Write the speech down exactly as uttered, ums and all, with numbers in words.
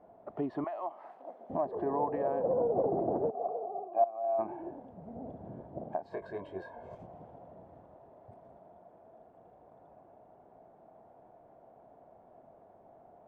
a piece of metal, nice clear audio, down around at six inches.